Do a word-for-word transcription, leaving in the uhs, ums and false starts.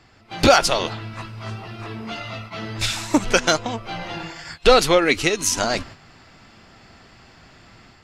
Battle! What the hell? Don't worry, kids. I